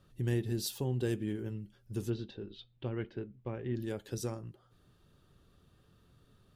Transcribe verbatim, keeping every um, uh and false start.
He made his film debut in "The Visitors", directed by Elia Kazan.